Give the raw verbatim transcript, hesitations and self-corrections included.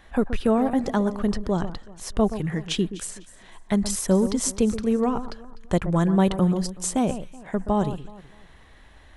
Her pure and eloquent blood spoke in her cheeks, and so distinctly wrought that one might almost say her body.